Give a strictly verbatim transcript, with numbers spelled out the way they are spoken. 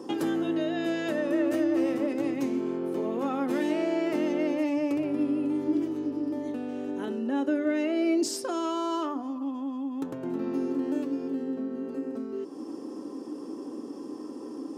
another day for rain, another rain song.